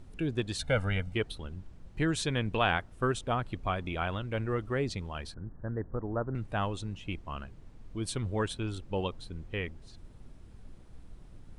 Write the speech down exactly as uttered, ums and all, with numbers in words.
After the discovery of Gippsland, Pearson and Black first occupied the island under a grazing license, and they put eleven thousand sheep on it, with some horses, bullocks, and pigs.